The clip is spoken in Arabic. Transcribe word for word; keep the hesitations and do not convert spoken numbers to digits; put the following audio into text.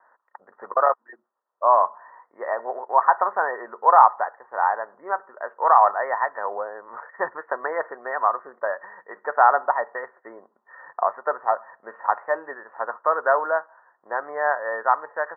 بتجرب اه يعني و- وحتى مثلا القرعه بتاعت كاس العالم دي ما بتبقاش قرعه ولا اي حاجه، هو مثلا مية في المية معروف انت الكاس العالم ده هيتلعب فين. اصل انت مش ه... مش هتخلي مش هتختار دوله ناميه آه، تعمل فيها كاس